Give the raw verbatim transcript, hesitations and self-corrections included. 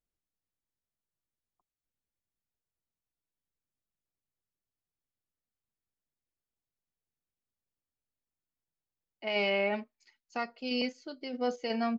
É, só que isso de você não